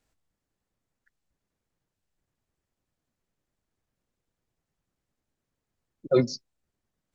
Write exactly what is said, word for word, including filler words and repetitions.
Đúng,